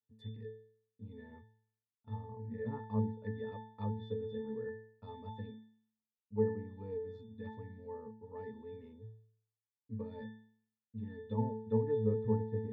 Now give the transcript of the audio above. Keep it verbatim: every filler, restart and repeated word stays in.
ticket, you know? Um, and Yeah. I obviously yeah, I I would just say that's everywhere. Um, I think where we live is definitely more right-leaning, but, you know, don't don't just vote toward a ticket